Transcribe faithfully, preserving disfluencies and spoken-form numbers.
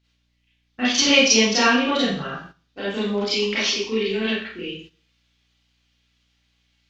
Mae'r teledu yn dal i fod yma fel fy mod i'n gallu gwylio rygbi.